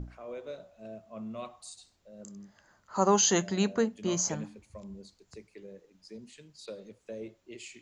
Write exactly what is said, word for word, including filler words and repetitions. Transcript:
Хорошие клипы песен.